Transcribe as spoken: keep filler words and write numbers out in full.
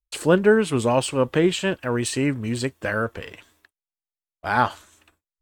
Flinders was also a patient and received music therapy. Wow.